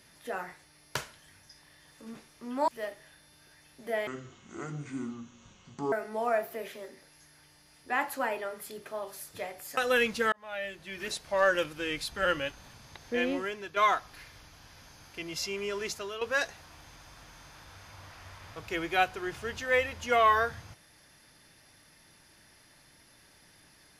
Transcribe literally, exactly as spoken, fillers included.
jar. More the, the engine are more efficient. That's why I don't see pulse jets. I'm not letting Jeremiah do this part of the experiment, Please? and we're in the dark. Can you see me at least a little bit? Okay, we got the refrigerated jar.